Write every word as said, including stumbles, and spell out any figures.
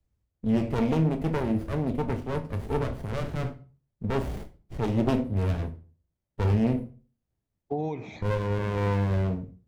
يكلمني كده ويسألني كده شوية أسئلة بصراحة، بس سيبتني يعني. فاهمني؟ قول. آه